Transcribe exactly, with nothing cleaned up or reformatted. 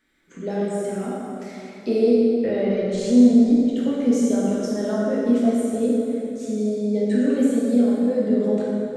Poudlard et cetera et heu, Ginny, je trouve que c'est un personnage un peu effacé, qui a toujours essayé un peu de rentrer